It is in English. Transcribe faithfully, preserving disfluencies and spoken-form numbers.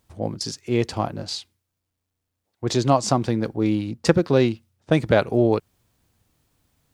performance is air tightness, which is not something that we typically think about or